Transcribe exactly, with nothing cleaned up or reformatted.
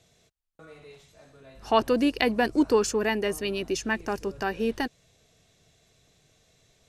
Hatodik, egyben utolsó rendezvényét is megtartotta a héten.